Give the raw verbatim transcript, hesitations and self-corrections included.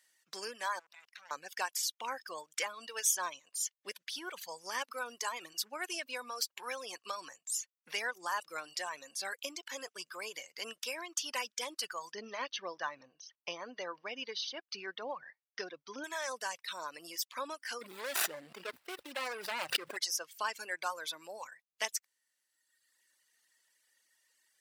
Blue Nile dot com have got sparkle down to a science with beautiful lab-grown diamonds worthy of your most brilliant moments. Their lab-grown diamonds are independently graded and guaranteed identical to natural diamonds, and they're ready to ship to your door. Go to Blue Nile dot com and use promo code LISTEN to get fifty dollars off your purchase of five hundred dollars or more. That's